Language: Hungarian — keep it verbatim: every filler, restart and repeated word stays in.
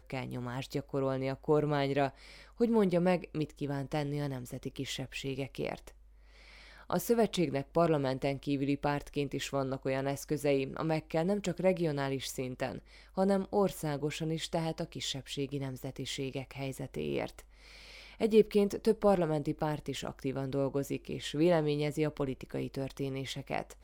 kell nyomást gyakorolni a kormányra, hogy mondja meg, mit kíván tenni a nemzeti kisebbségekért. A szövetségnek parlamenten kívüli pártként is vannak olyan eszközei, amelyekkel nem csak regionális szinten, hanem országosan is tehet a kisebbségi nemzetiségek helyzetéért. Egyébként több parlamenti párt is aktívan dolgozik és véleményezi a politikai történéseket.